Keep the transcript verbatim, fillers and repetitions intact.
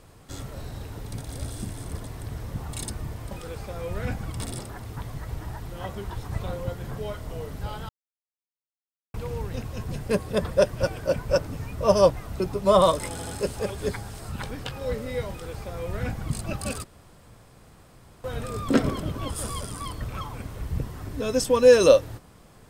I'm going to sail around. No, I think we should sail around this white boy. No, no. Oh, good the mark. This boy here I'm going to sail around. No, this one here, look.